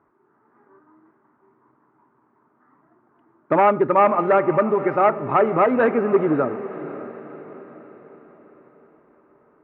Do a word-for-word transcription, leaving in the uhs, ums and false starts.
तमाम के तमाम अल्लाह के बंदों के साथ भाई भाई रह के जिंदगी गुजारो।